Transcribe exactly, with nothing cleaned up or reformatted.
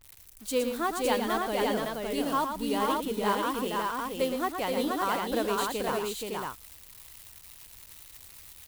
जेव्हा त्यांना कळलं की हा भुयारी किल्ला आहे तेव्हा त्यांनी आत प्रवेश केला.